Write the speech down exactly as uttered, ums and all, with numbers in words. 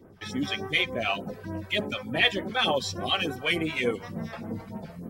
Using PayPal, get the Magic Mouse on his way to you.